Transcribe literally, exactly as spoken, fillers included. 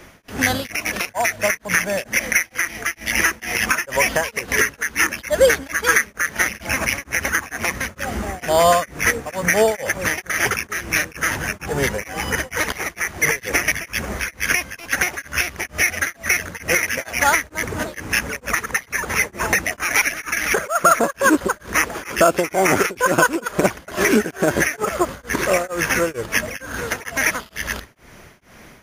Knalligt. Avslag på det. Det var särskilt. Det var ingenting. Ja, det var må. Det blir det. Jag tänkte på mig. Ja, jag vill säga det.